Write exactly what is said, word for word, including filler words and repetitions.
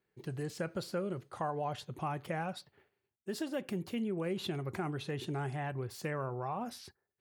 to this episode of Car Wash the Podcast. This is a continuation of a conversation I had with Sarah Ross.